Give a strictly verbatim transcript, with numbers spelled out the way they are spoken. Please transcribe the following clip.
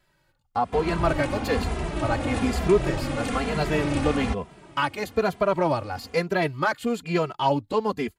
Apoya el Marcacoches para que disfrutes las mañanas del domingo. ¿A qué esperas para probarlas? Entra en maxus guion automotive